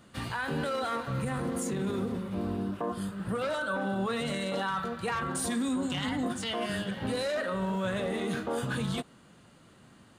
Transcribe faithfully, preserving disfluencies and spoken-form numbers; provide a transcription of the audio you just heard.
I know I've got to run away. I've got to, got to get away. You